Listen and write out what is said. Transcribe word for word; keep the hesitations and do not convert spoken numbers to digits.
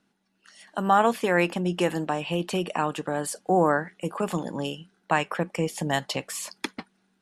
A model theory can be given by Heyting algebras or, equivalently, by Kripke semantics.